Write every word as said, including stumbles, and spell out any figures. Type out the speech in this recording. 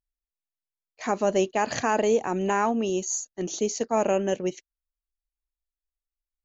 Cafodd ei garcharu am naw mis yn Llys y Goron yr Wyddgrug.